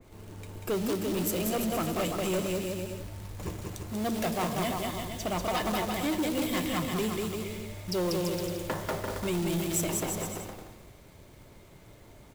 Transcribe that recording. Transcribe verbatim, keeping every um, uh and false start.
cứng mình sẽ ngâm khoảng bảy tiếng, ngâm cả vòng nhé. Sau đó các bạn nhặt hết những cái hạt hỏng đi, rồi mình mình sẽ